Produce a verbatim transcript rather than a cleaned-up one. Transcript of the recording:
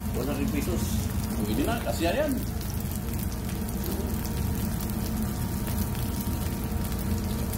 one hundred pesos. Pwede na, kasi yan.